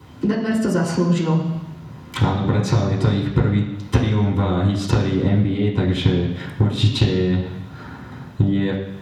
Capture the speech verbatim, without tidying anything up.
Denver to zaslúžil. Áno, predsa je to ich prvý triumf v histórii en bí ej, takže určite je